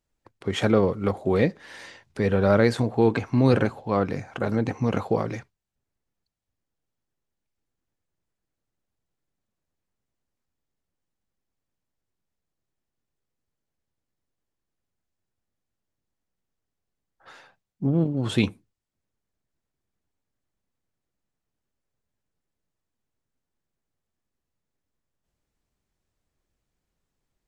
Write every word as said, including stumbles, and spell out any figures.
pues ya lo, lo jugué, pero la verdad que es un juego que es muy rejugable, realmente es muy rejugable. Uh, sí.